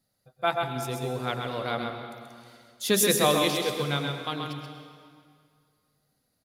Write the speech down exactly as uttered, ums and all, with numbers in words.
بحری ز گوهر دارم، چه ستایش بکنم آن